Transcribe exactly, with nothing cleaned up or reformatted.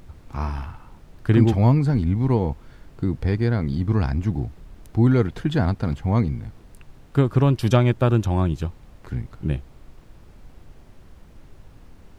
아, 그리고 정황상 일부러 그 베개랑 이불을 안 주고 보일러를 틀지 않았다는 정황이 있네요. 그 그런 주장에 따른 정황이죠. 그러니까. 네.